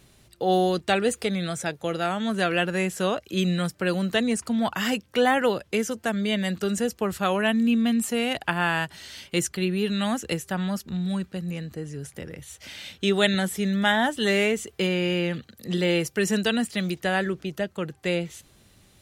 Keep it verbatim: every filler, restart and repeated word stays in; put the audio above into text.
o tal vez que ni nos acordábamos de hablar de eso y nos preguntan y es como, ay, claro, eso también. Entonces, por favor, anímense a escribirnos. Estamos muy pendientes de ustedes. Y bueno, sin más, les, eh, les presento a nuestra invitada Lupita Cortés.